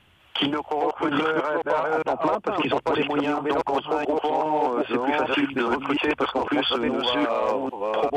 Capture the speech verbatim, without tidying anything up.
qui ne reconnaîtraient pas à temps plein parce qu'ils n'ont pas les moyens. Donc en se regroupant, c'est plus facile de recruter parce qu'en plus, nous, on va